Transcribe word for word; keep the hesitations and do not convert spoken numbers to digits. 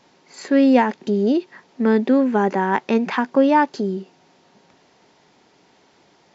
Sukiyaki, Medu Vada and Takoyaki.